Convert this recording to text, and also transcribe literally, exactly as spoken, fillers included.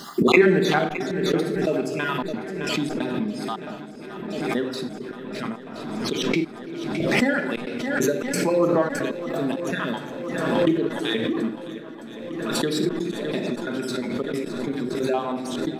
Later in the chapter, the children of the town choose them. They listen to so she apparently is a well regarded in that town. You could say, let's go see sometimes it's going to put it out on the street.